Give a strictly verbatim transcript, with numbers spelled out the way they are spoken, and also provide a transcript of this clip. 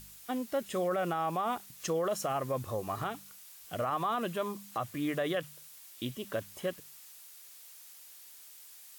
अन्तचोळनामा चोळसार्वभौमः रामानुजम् अपीडयत् इति कथ्यते।